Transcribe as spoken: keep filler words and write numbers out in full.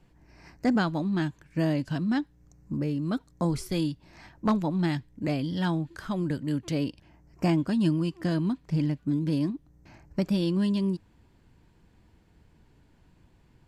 Tế bào võng mạc rời khỏi mắt, bị mất oxy, bong võng mạc để lâu không được điều trị, càng có nhiều nguy cơ mất thị lực vĩnh viễn. Vậy thì nguyên nhân